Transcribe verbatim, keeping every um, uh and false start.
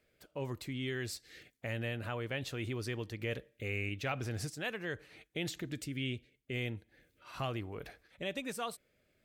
over two years, and then how eventually he was able to get a job as an assistant editor in scripted T V in Hollywood. And I think this also